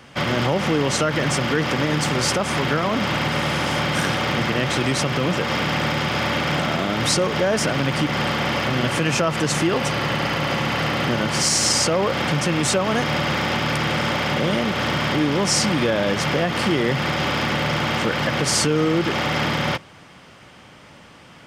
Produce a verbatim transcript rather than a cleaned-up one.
And hopefully we'll start getting some great demands for the stuff we're growing. We can actually do something with it. Um, so guys, I'm gonna keep, I'm gonna finish off this field. I'm gonna sow it, continue sowing it. And we will see you guys back here for episode